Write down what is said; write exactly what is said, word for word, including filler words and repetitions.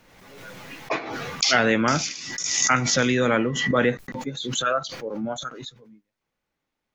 Además, han salido a la luz varias copias usadas por Mozart y su familia.